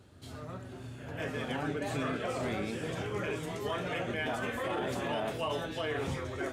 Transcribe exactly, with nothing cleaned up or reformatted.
And then everybody three. One big match with twelve players or whatever.